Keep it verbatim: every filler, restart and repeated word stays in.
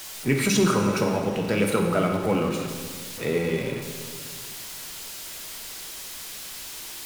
Είναι πιο σύγχρονο, ξέρω, από το τελευταίο που καλά το Colors. Ε,